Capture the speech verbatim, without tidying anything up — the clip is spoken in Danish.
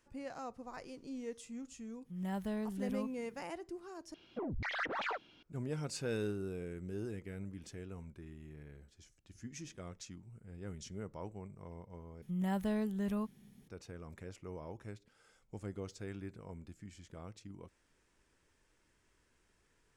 Per og på vej ind i tyve tyve. Another og Flemming, little... hvad er det, du har taget? Nå, men jeg har taget med, at jeg gerne vil tale om det, det fysiske aktiv. Jeg er jo ingeniør af baggrund, og, og Another little... der taler om cashflow og afkast. Hvorfor ikke også tale lidt om det fysiske aktiv?